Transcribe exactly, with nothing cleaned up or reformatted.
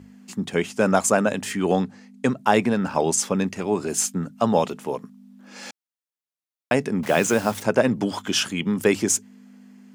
Töchter nach seiner Entführung im eigenen Haus von den Terroristen ermordet wurden. In Geiselhaft hat er ein Buch geschrieben, welches